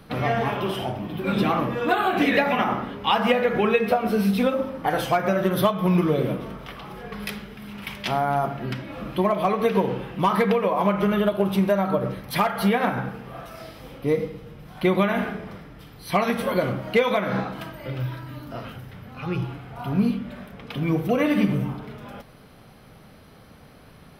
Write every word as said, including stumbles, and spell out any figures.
তুমি জানো ঠিক দেখো না, আজই একটা গোল্ডেন চান্স এসেছিল, একটা শয়তানের জন্য সব ভুন্ডুল হয়ে গেল। তোমরা ভালো থেকো, মাকে বলো আমার জন্য যেন কোনো চিন্তা না করে। ছাড়ছি হ্যাঁ। কে কে ওখানে? সাড়া দিচ্ছ না কেন? কে ওখানে? আমি। তুমি তুমি উপরে এলে কি করে?